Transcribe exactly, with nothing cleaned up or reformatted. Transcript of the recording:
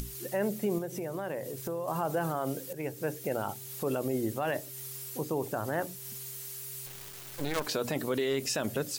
En timme senare så hade han resväskorna fulla med givare och så åkte han hem. Det är också, jag tänker på det exemplet